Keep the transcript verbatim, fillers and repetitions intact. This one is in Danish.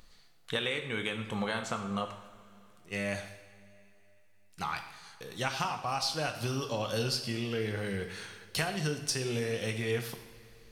Jeg lagde den jo igen, du må gerne samle den op. Ja, nej. Jeg har bare svært ved at adskille øh, kærlighed til øh, A G F